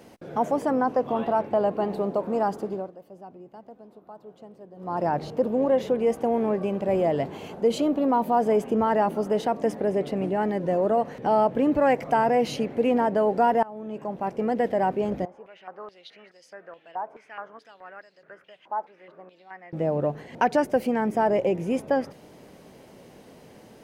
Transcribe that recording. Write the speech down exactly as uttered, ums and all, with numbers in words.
Au fost semnate contractele pentru întocmirea studiilor de fezabilitate pentru patru centre de mariaj. Târgu Mureșul este unul dintre ele. Deși în prima fază estimarea a fost de șaptesprezece milioane de euro, prin proiectare și prin adăugarea unui compartiment de terapie intensivă și a douăzeci și cinci de săli de operații s-a ajuns la valoare de peste patruzeci de milioane de euro. Această finanțare există.